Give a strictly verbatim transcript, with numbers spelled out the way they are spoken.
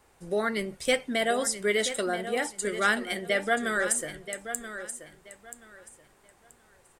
Born in Pitt Meadows, British Columbia, to Ron and Debra Morrison.